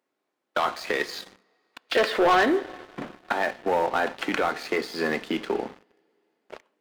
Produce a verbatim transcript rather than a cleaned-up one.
docs case. Just one? I had, well, I had two docs cases and a key tool.